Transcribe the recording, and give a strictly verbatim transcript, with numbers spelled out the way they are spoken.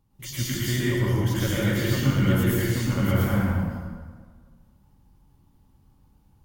Stupéfait repousse la réflexion de l'affection de ma femme.